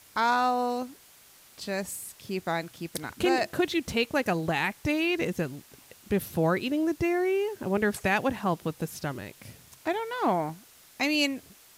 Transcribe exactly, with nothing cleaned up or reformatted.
I'll just keep on keeping on. Can, could you take like a Lactaid? Is it before eating the dairy? I wonder if that would help with the stomach. I don't know. I mean,